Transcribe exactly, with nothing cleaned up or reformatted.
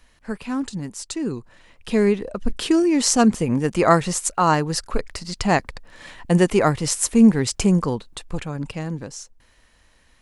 Her countenance, too, carried a peculiar something that the artist's eye was quick to detect, and that the artist's fingers tingled to put on canvas.